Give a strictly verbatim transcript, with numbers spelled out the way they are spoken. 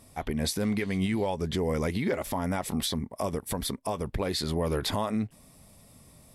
happiness, them giving you all the joy. Like, you got to find that from some other from some other places, whether it's hunting,